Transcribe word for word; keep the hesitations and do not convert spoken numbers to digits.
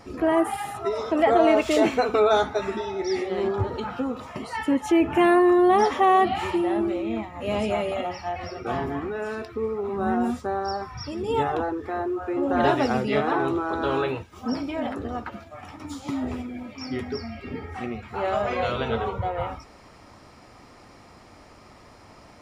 Kelas, enggak tahu liriknya. Itu sucikanlah hati. Ya ya ya. Karena kuasa jalankan perintah agama. Fotoling. Ini dia udah lagi. YouTube ini. Ya, fotoling ada.